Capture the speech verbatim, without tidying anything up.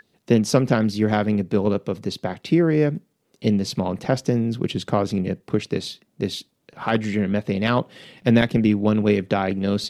then sometimes you're having a buildup of this bacteria in the small intestines, which is causing you to push this, this hydrogen and methane out. And that can be one way of diagnosing